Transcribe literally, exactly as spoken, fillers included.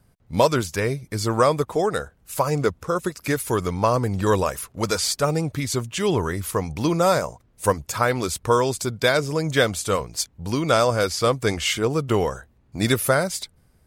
Mother's Day is around the corner. Find the perfect gift for the mom in your life with a stunning piece of jewelry from Blue Nile. From timeless pearls to dazzling gemstones, Blue Nile has something she'll adore. Need it fast?